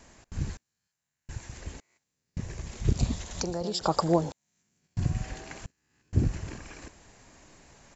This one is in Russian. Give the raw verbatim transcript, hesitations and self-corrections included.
ты горишь как вонь